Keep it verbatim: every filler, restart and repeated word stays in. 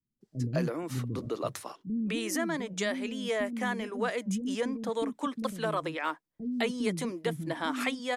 العنف ضد الأطفال. بزمن الجاهلية كان الوأد ينتظر كل طفلة رضيعة أن يتم دفنها حية